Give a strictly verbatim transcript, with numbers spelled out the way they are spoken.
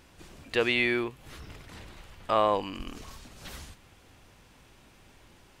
W um